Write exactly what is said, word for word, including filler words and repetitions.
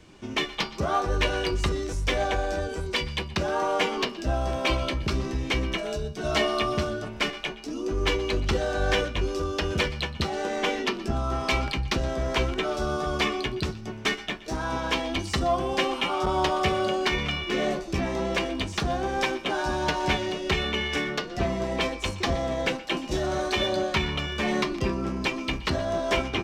Brothers and sisters, don't love it at all. Do the good and not the wrong. Time's so hard, yet men survive. Let's get together and do the